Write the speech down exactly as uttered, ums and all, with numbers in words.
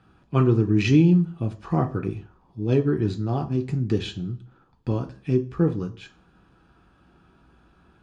Under the regime of property, labor is not a condition, but a privilege.